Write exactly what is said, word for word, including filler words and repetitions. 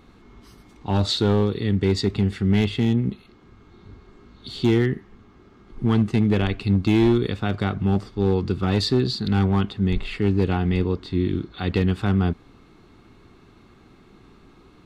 Also, in basic information here, one thing that I can do if I've got multiple devices and I want to make sure that I'm able to identify my